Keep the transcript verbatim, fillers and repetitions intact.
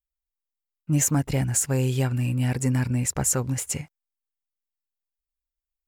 несмотря на свои явные неординарные способности.